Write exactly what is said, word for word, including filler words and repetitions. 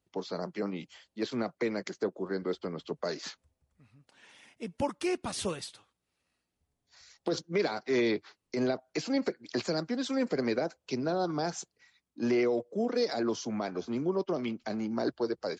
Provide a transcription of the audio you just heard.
por sarampión y, y es una pena que esté ocurriendo esto en nuestro país. ¿Por qué pasó esto? Pues mira, eh, en la, es una, el sarampión es una enfermedad que nada más le ocurre a los humanos. Ningún otro animal puede padecer